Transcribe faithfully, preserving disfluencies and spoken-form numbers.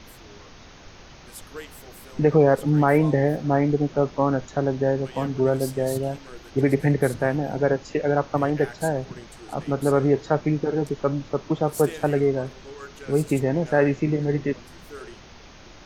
देखो यार, माइंड है, माइंड में कब कौन अच्छा लग जाएगा कौन बुरा लग जाएगा, ये भी डिपेंड करता है ना। अगर अच्छे अगर आपका माइंड अच्छा है, आप मतलब अभी अच्छा फील कर रहे हो, तो सब सब कुछ आपको अच्छा लगेगा। वही चीज है ना, शायद इसीलिए मेडिटेशन